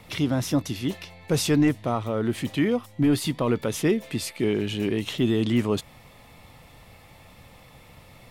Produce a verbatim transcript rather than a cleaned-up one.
écrivain scientifique, passionné par le futur, mais aussi par le passé, puisque j'ai écrit des livres